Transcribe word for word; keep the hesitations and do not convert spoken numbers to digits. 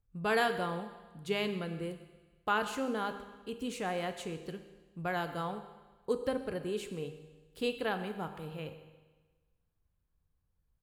بڑا گاؤں جین مندر پارشوناتھ اتیشایا چھیتر، بڑا گاؤں اتر پردیش میں کھیکرا میں واقع ہے۔